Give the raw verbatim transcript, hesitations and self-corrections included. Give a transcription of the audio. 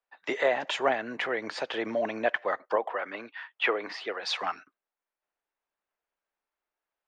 The ad ran during Saturday morning network programming during C R S Run.